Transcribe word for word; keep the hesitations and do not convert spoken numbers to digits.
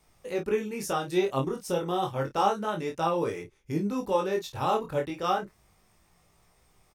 એપ્રિલની સાંજે અમૃતસરમાં હડતાલના નેતાઓએ હિન્દુ કોલેજ ઢાબ ખટીકાન